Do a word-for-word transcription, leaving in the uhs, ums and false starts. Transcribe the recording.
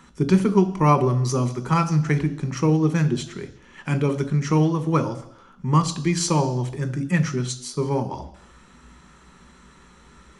The difficult problems of the concentrated control of industry and of the control of wealth must be solved in the interests of all.